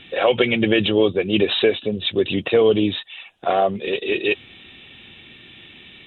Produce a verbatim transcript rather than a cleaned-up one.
helping individuals that need assistance with utilities. Um, it, it,